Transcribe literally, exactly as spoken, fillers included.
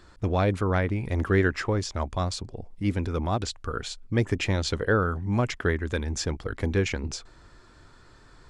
The wide variety and greater choice now possible, even to the modest purse, make the chance of error much greater than in simpler conditions.